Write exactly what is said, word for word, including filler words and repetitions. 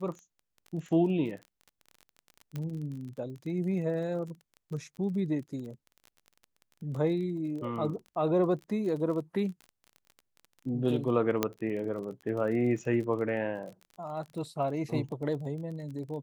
पर फूल नहीं है। हम्म जलती भी है और खुशबू भी देती है भाई। हम्म अग, अगरबत्ती अगरबत्ती जल बिल्कुल अगरबत्ती अगरबत्ती भाई, सही पकड़े हैं। आज तो सारे ही सही पकड़े भाई मैंने, देखो